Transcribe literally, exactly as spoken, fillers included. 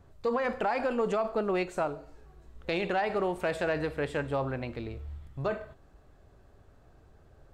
तो भाई अब ट्राई कर लो, जॉब कर लो, एक साल कहीं ट्राई करो fresher as a fresher job लेने के लिए। बट